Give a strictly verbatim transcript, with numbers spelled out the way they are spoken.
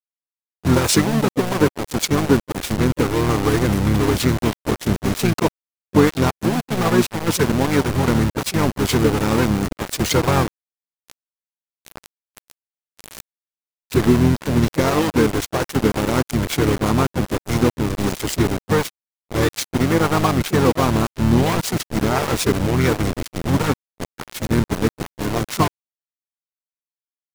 La segunda toma de posesión del presidente Ronald Reagan en mil novecientos ochenta y cinco fue la última vez que una ceremonia de juramentación fue celebrada en un espacio cerrado. Según un comunicado del despacho de Barack y Michelle Obama compartido por la Associated Press, la ex primera dama Michelle Obama no asistirá a la ceremonia de investidura del presidente electo Donald Trump.